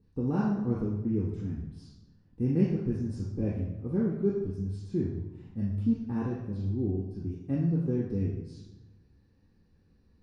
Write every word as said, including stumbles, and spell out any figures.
The latter are the real tramps. They make a business of begging, a very good business too, and keep at it as a rule to the end of their days.